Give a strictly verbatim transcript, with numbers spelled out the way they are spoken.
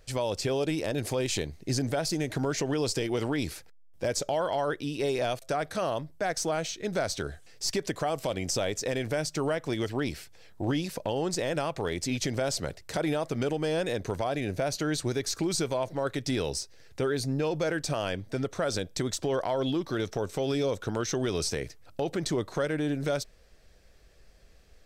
volatility and inflation is investing in commercial real estate with REEF. That's R-R-E-A-F.com backslash investor. Skip the crowdfunding sites and invest directly with REEF. REEF owns and operates each investment, cutting out the middleman and providing investors with exclusive off-market deals. There is no better time than the present to explore our lucrative portfolio of commercial real estate. Open to accredited investors.